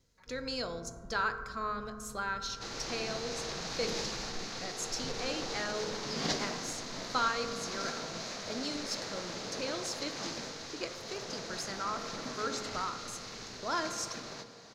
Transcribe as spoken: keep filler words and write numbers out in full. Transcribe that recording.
factormeals.com slash tails50. That's T A L E S five zero. And use code tails fifty to get fifty percent off your first box. Plus,